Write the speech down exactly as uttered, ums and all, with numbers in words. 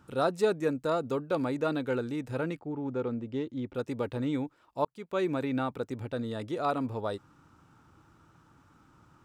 ರಾಜ್ಯಾದ್ಯಂತ ದೊಡ್ಡ ಮೈದಾನಗಳಲ್ಲಿ ಧರಣಿ ಕೂರುವುದರೊಂದಿಗೆ ಈ ಪ್ರತಿಭಟನೆಯು ಆಕ್ಯುಪೈ ಮರೀನಾ ಪ್ರತಿಭಟನೆಯಾಗಿ ಆರಂಭವಾಯಿತು.